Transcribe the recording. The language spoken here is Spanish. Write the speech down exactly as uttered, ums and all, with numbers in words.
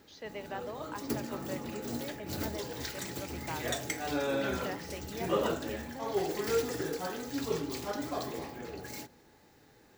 se degradó hasta convertirse en una depresión tropical, mientras seguía creciendo.